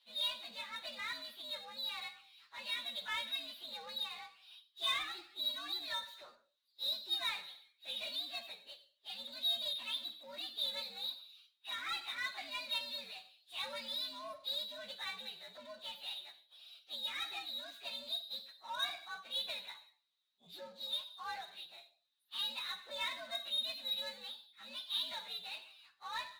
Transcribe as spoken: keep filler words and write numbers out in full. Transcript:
ये तो जहाँ पे नाम किसी के वो नहीं आ रहा और जहाँ पे डिपार्टमेंट किसी के वो नहीं आ रहा, क्या हम तीनों ही ब्लॉक्स को एक ही बार में फिल्टर नहीं कर सकते? यानी कि मुझे ये देखना है कि पूरे टेबल में कहाँ कहाँ पर नल वैल्यूज है, चाहे वो नेम हो, एज हो, डिपार्टमेंट हो, तो वो कैसे आएगा? तो यहाँ पे हम यूज करेंगे एक और ऑपरेटर का, जो कि है और ऑपरेटर। एंड आपको याद होगा प्रीवियस वीडियोस में हमने एंड ऑपरेटर और